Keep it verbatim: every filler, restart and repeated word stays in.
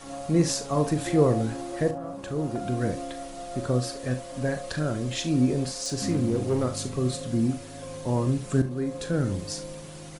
Miss Altifiorla had not told it direct, because at that time she and Cecilia were not supposed to be on friendly terms.